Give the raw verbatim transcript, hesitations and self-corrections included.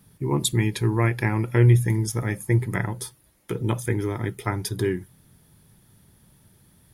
He wants me to write down only things that I think about, but not things that I plan to do.